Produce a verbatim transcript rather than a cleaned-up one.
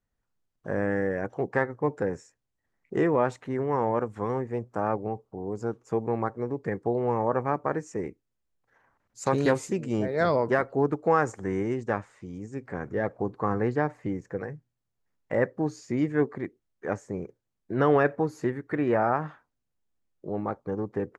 É, o que é que acontece? Eu acho que uma hora vão inventar alguma coisa sobre uma máquina do tempo, ou uma hora vai aparecer. Só que é Sim, o sim, isso aí é seguinte, de óbvio. acordo com as leis da física, de acordo com as leis da física, né? É possível, cri- assim, não é possível criar uma máquina do tempo